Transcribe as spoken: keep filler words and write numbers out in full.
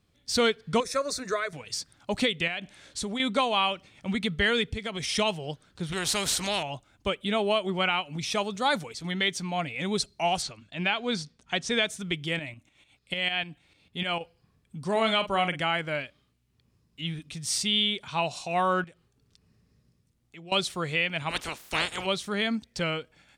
So it, go shovel some driveways. Okay, Dad. So we would go out, and we could barely pick up a shovel because we were so small. But you know what? We went out, and we shoveled driveways, and we made some money. And it was awesome. And that was, I'd say that's the beginning. And, you know, growing up around a guy that you could see how hard it was for him and how much of a fight it was for him to